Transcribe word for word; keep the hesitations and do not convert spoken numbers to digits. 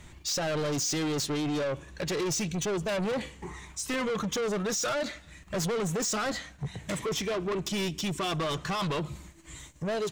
Satellite, Sirius radio. Got your A C controls down here. Steering wheel controls on this side, as well as this side. And of course, you got one key key fob uh, combo. And that is